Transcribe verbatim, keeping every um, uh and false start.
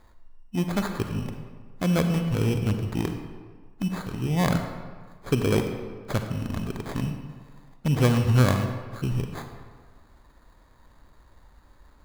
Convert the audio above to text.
You trusted me, and let me play an interview, and so you are, said the late Captain Anderson, and drawing her arm through his.